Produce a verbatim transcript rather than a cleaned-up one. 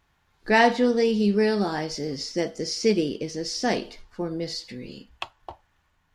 Gradually he realizes that the city is a site for mystery.